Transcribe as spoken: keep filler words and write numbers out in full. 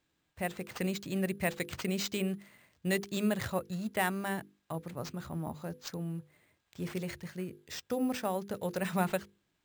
Perfektionist, die innere Perfektionistin nicht immer kann eindämmen kann, aber was man machen kann, um die vielleicht ein bisschen stummer schalten oder auch einfach